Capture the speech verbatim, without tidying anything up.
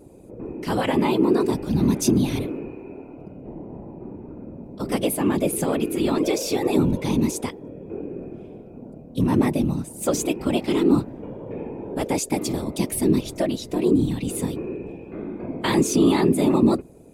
変わらないものがこの町にある。おかげさまで創立よんじゅっしゅうねんを迎えました。今までも、そしてこれからも、私たちはお客様一人一人に寄り添い、安心安全をもって